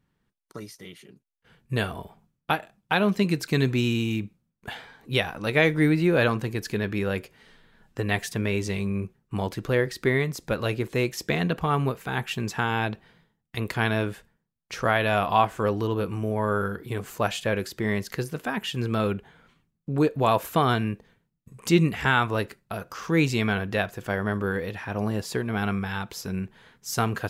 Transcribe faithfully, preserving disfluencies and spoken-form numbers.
PlayStation. No, I, I don't think it's going to be, yeah, like I agree with you. I don't think it's going to be like the next amazing multiplayer experience, but like if they expand upon what Factions had and kind of try to offer a little bit more, you know, fleshed out experience, because the Factions mode, while fun, didn't have like a crazy amount of depth. If I remember, it had only a certain amount of maps and some